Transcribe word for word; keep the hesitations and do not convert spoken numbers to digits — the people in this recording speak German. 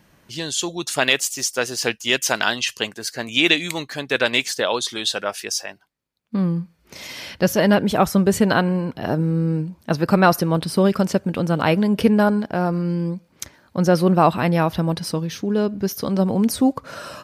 Hirn so gut vernetzt ist, dass es halt jetzt an anspringt. Das kann jede Übung, könnte der nächste Auslöser dafür sein. Hm. Das erinnert mich auch so ein bisschen an, ähm, also wir kommen ja aus dem Montessori-Konzept mit unseren eigenen Kindern. Ähm, unser Sohn war auch ein Jahr auf der Montessori-Schule bis zu unserem Umzug.